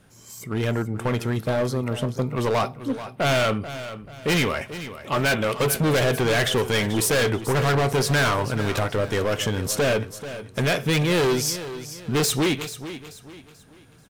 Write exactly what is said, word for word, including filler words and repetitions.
three hundred twenty-three thousand or something. It was a lot. It was a lot. Um, anyway, on that note, let's move ahead to the actual thing. We said, we're going to talk about this now, and then we talked about the election instead. And that thing is, this week,